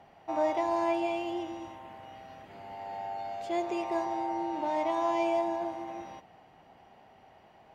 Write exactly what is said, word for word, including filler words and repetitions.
वरायै च दिगम्बराय